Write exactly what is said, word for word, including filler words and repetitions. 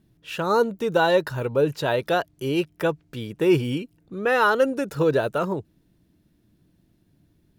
शांतिदायक herbal चाय का एक कप पीते ही मैं आनंदित हो जाता हूँ।